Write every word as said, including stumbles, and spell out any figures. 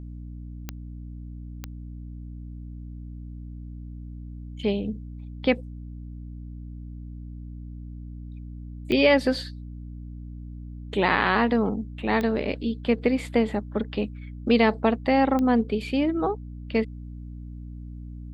Sí, que sí, eso es claro, claro, eh, y qué tristeza, porque mira, aparte de romanticismo, que